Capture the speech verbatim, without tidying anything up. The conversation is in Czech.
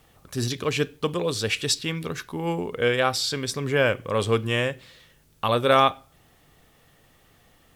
Ty jsi říkal, že to bylo se štěstím trošku, já si myslím, že rozhodně, ale teda